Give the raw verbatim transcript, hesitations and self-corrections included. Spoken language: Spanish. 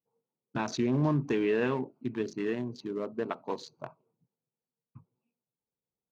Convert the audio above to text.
Nació en Montevideo y reside en Ciudad de la Costa.